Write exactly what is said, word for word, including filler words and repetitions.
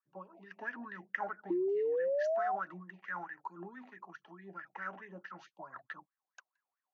Il termine carpentiere stava ad indicare colui che costruiva carri da trasporto.